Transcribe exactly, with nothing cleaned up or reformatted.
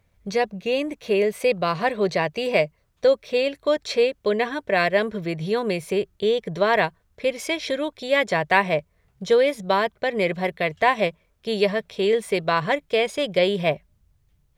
जब गेंद खेल से बाहर हो जाती है, तो खेल को छह पुनः प्रारंभ विधियों में से एक द्वारा फिर से शुरू किया जाता है, जो इस बात पर निर्भर करता है कि यह खेल से बाहर कैसे गई है।